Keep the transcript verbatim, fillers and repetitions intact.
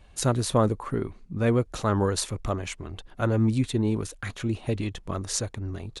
satisfy the crew. They were clamorous for punishment, and a mutiny was actually headed by the second mate.